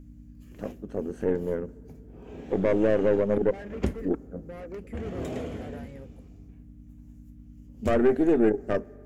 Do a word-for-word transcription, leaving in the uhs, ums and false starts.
Tatlı tadı sevmiyorum. O ballar da bana biraz... Barbekü de yok. Barbekü de böyle tatlı.